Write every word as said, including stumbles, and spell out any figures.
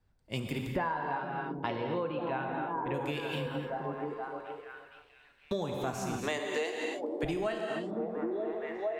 encriptada, alegórica, pero que en... muy fácilmente, pero igual